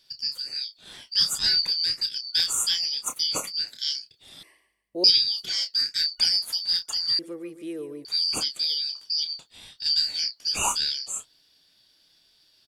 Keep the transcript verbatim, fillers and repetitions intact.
Or leave a review.